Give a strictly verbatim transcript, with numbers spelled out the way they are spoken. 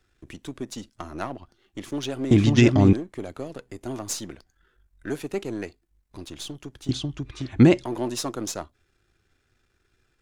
puis tout petit à un arbre, ils font germer et l'idée en eux que la corde est invincible. Le fait est qu'elle l'est, quand ils sont tout petits. Ils sont tout petits. Mais en grandissant comme ça,